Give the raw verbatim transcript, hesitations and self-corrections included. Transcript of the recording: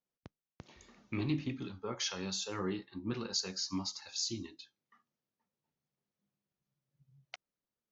Many people in Berkshire, Surrey and Middle Essex must have seen it.